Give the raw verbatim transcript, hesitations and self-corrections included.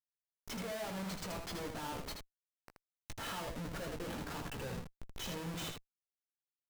Today I want to talk to you about how incredibly uncomfortable change